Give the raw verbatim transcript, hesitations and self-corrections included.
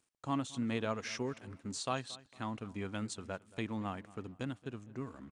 Coniston made out a short and concise account of the events of that fatal night for the benefit of Durham.